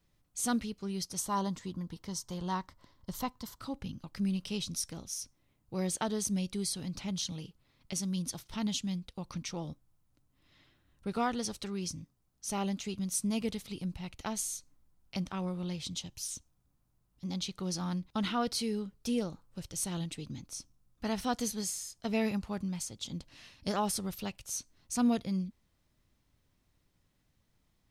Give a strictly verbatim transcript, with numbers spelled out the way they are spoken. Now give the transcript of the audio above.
Some people use the silent treatment because they lack effective coping or communication skills, whereas others may do so intentionally as a means of punishment or control. Regardless of the reason, silent treatments negatively impact us and our relationships. And then she goes on on how to deal with the silent treatments. But I thought this was a very important message, and it also reflects somewhat in